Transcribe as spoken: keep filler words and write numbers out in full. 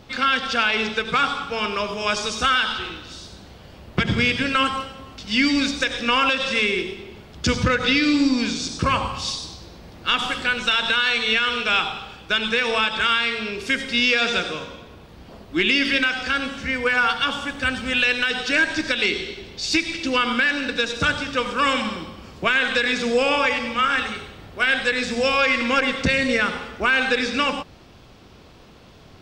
Culture is the backbone of our societies, but we do not use technology to produce crops. Africans are dying younger than they were dying fifty years ago. We live in a country where Africans will energetically seek to amend the Statute of Rome while there is war in Mali, while there is war in Mauritania, while there is no